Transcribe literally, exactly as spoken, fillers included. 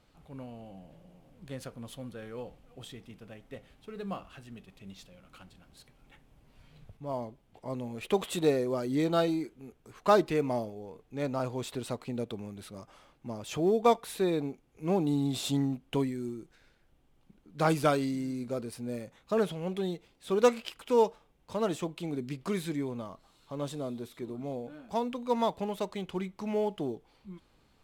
この原作の存在を教えていただいて、それでまあ初めて手にしたような感じなんですけどね。まあ、あの一口では言えない深いテーマを、ね、内包している作品だと思うんですが、まあ、小学生の妊娠という題材がですね、かなりその本当にそれだけ聞くとかなりショッキングでびっくりするような話なんですけども、監督がまあこの作品取り組もうと